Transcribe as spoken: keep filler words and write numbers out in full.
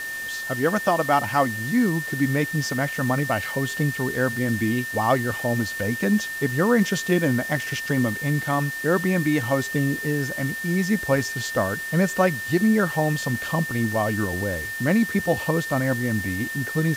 Have you ever thought about how you could be making some extra money by hosting through Airbnb while your home is vacant? If you're interested in an extra stream of income, Airbnb hosting is an easy place to start, and it's like giving your home some company while you're away. Many people host on Airbnb, including